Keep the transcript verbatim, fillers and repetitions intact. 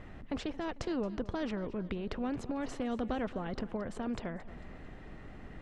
and she thought too of the pleasure it would be to once more sail the Butterfly to Fort Sumter.